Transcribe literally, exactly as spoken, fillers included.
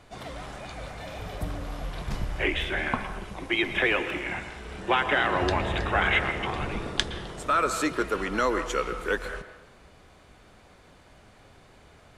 Hey, Sam. I'm being tailed here. Black Arrow wants to crash our party. It's not a secret that we know each other, Vic.